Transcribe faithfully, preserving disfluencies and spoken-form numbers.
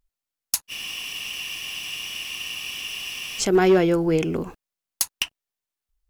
Chama ywayo welo.